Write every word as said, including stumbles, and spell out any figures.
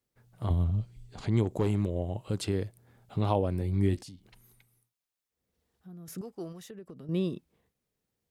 呃很有规模而且很好玩的音乐季。あのすごく面白いことに、